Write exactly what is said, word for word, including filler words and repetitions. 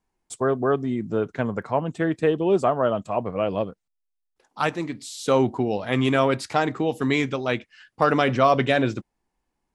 where where the the kind of the commentary table is, I'm right on top of it. I love it. I think it's so cool. And, you know, it's kind of cool for me that, like, part of my job, again, is to